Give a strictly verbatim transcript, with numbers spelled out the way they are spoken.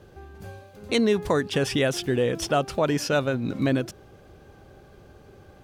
In Newport just yesterday, it's now twenty-seven minutes